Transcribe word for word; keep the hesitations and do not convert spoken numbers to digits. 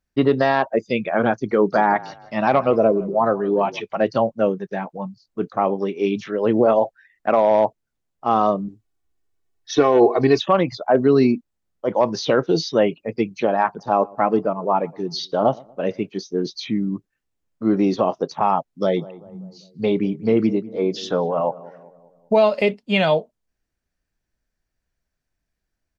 did in that. I think I would have to go back, and I don't know that I would want to rewatch it, but I don't know that that one would probably age really well at all. Um, so I mean, it's funny because I really like on the surface, like I think Judd Apatow's probably done a lot of good stuff, but I think just those two movies off the top, like maybe maybe didn't age so well. Well, it, you know,